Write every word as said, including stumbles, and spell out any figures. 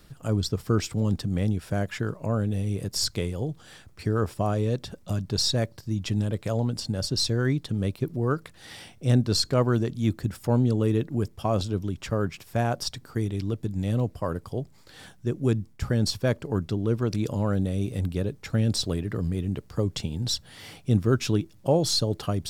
I was the first one to manufacture R N A at scale, purify it, uh, dissect the genetic elements necessary to make it work, and discover that you could formulate it with positively charged fats to create a lipid nanoparticle that would transfect or deliver the R N A and get it translated or made into proteins in virtually all cell types